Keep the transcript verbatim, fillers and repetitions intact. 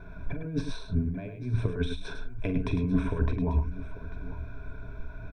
Paris, May first, eighteen forty-one.